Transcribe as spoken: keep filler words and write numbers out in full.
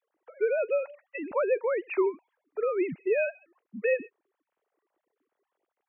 Sagrada en Gualeguaychú, provincia de